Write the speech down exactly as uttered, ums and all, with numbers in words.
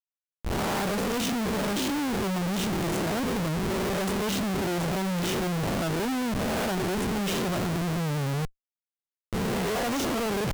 Различные сокращения полномочий председателя, различные переизбрания членов правления, соответствующего объединения. Для того, чтобы